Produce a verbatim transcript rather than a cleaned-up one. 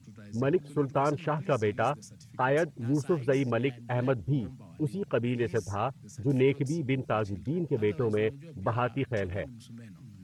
मलिक सुल्तान शाह का बेटा कायद यूसुफ जई मलिक अहमद भी उसी कबीले से था जो नेकबी बिन ताजुद्दीन के बेटों में बहाती खैल है।